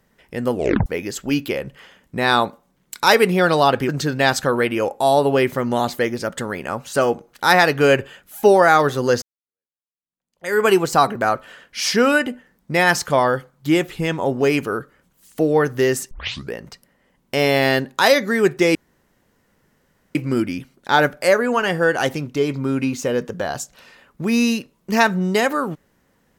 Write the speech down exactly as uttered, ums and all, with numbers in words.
in the Las Vegas weekend. Now, I've been hearing a lot of people into the NASCAR radio all the way from Las Vegas up to Reno, so I had a good four hours of listening. Everybody was talking about, should NASCAR give him a waiver for this event? And I agree with Dave Moody. Out of everyone I heard, I think Dave Moody said it the best. We have never